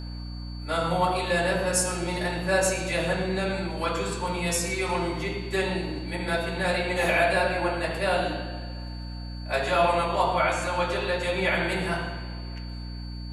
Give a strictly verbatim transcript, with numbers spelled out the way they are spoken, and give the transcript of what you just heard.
ما هو إلا نفس من أنفاس جهنم وجزء يسير جدا مما في النار من العذاب والنكال، أجارنا الله عز وجل جميعا منها.